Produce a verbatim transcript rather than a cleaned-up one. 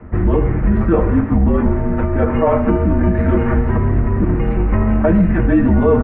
Look yourself, you can learn that process of it. How do you convey the love